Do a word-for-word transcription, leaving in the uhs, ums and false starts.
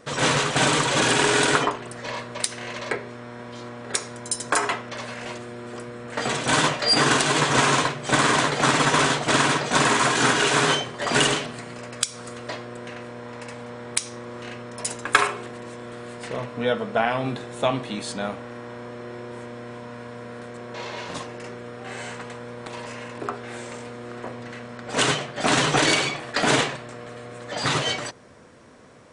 So we have a bound thumb piece now.